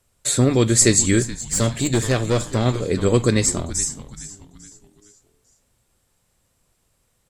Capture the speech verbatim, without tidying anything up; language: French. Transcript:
sombre de ses yeux s'emplit de ferveur tendre et de reconnaissance.